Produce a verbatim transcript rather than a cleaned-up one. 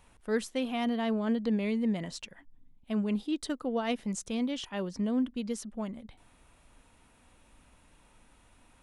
First they had it I wanted to marry the minister, and when he took a wife in Standish, I was known to be disappointed.